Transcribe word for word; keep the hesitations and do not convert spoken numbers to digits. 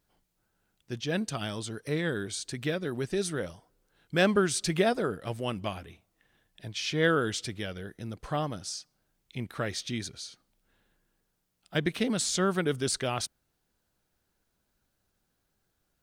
The Gentiles are heirs together with Israel, members together of one body, and sharers together in the promise in Christ Jesus. I became a servant of this gospel